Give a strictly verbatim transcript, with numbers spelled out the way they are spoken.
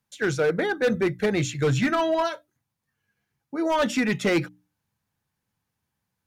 it may have been Big Penny. She goes, you know what? We want you to take